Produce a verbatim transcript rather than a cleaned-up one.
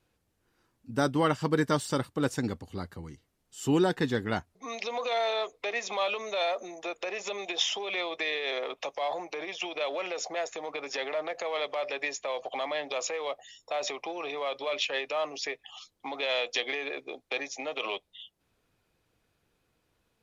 دا دواړه خبرې تاسو سره خپل څنګه پخلا کوي؟ سوله که جګړه؟ زموږ دریځ معلوم ده، د دریځم د سولې او د تفاهم دریځ د ولس میاشتې موږ د جګړه نه کوله. بعد له دې توافقنامه امضا شوې وه، تاسو ټول هیوادوال شهیدان اوسئ، موږ جګړې دریځ نه درلود.